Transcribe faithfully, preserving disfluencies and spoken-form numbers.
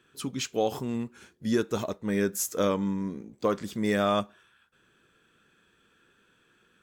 zugesprochen wird. Da hat man jetzt ähm, deutlich mehr